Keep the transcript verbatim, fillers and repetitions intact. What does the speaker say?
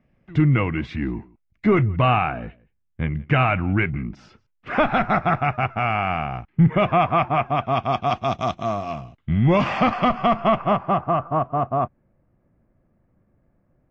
to notice you. Goodbye, and God riddance. Ha ha ha ha ha ha! Ha ha ha ha ha ha ha!